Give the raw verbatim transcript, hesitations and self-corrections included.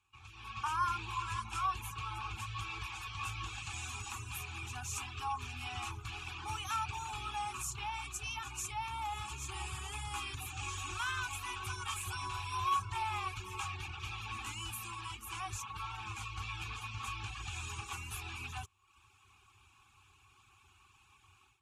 Się do mnie, mój amulet świeci jak księżyc. Mam w sercu rysunek, rysunek ze szkła.